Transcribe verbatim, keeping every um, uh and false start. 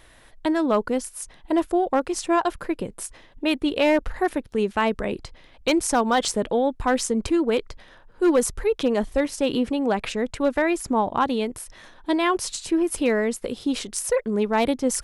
and the locusts and a full orchestra of crickets made the air perfectly vibrate, insomuch that old Parson Too-Wit, who was preaching a Thursday evening lecture to a very small audience, announced to his hearers that he should certainly write a discourse